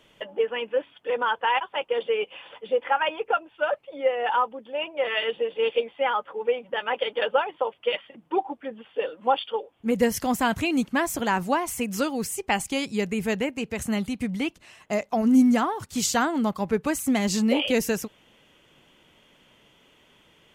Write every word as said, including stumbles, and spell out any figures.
des indices supplémentaires. Fait que j'ai, j'ai travaillé comme ça, puis euh, en bout de ligne, euh, j'ai, j'ai réussi à en trouver évidemment quelques-uns, sauf que c'est beaucoup plus difficile, moi je trouve. Mais de se concentrer uniquement sur la voix, c'est dur aussi parce qu'il y a des vedettes, des personnalités publiques, euh, on ignore qui chantent, donc on peut pas s'imaginer Mais... que ce soit